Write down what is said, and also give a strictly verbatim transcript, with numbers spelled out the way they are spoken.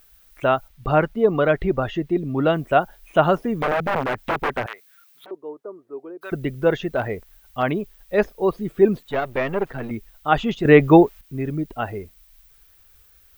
चा भारतीय मराठी भाषेतील मुलांचा साहसी विनोदी नाट्यपट आहे, जो गौतम जोगळेकर दिग्दर्शित आहे आणि एस ओ सी फिल्म्सच्या बॅनरखाली आशिष रेगो निर्मित आहे.